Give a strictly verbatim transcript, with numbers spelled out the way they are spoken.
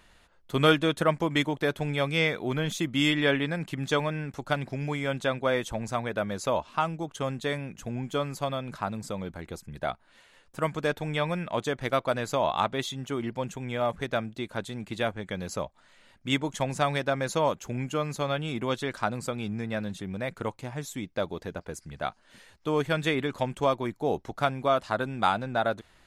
도널드 트럼프 미국 대통령이 오는 십이일 열리는 김정은 북한 국무위원장과의 정상회담에서 한국 전쟁 종전선언 가능성을 밝혔습니다. 트럼프 대통령은 어제 백악관에서 아베 신조 일본 총리와 회담 뒤 가진 기자회견에서 미북 정상회담에서 종전선언이 이루어질 가능성이 있느냐는 질문에 그렇게 할 수 있다고 대답했습니다. 또 현재 이를 검토하고 있고 북한과 다른 많은 나라들